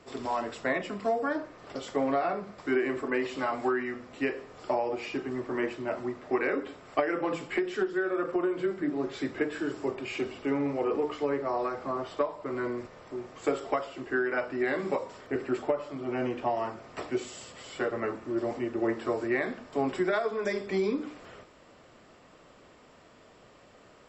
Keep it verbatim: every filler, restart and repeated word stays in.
The mine expansion program that's going on. A bit of information on where you get all the shipping information that we put out. I got a bunch of pictures there that I put into. People like to see pictures, what the ship's doing, what it looks like, all that kind of stuff. And then it says question period at the end, but if there's questions at any time, just set them out. We don't need to wait till the end. So in two thousand eighteen,